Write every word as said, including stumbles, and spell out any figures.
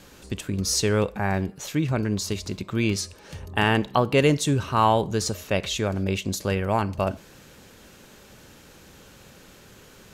between zero and three hundred sixty degrees. And I'll get into how this affects your animations later on, but